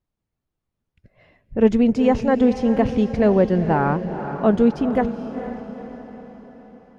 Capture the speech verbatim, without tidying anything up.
Rydw i'n deall nad wyt ti'n gallu clywed yn dda, ond wyt ti'n gallu...